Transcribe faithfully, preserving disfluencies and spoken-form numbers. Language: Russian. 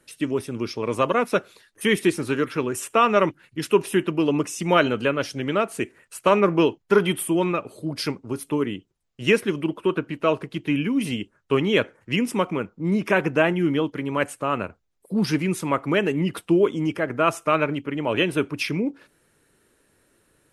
Восемь вышел разобраться. Все, естественно, завершилось Станнером. И чтобы все это было максимально для нашей номинации, Станнер был традиционно худшим в истории. Если вдруг кто-то питал какие-то иллюзии, то нет. Винс Макмен никогда не умел принимать Станнер. Хуже Винса Макмена никто и никогда Станнер не принимал. Я не знаю почему.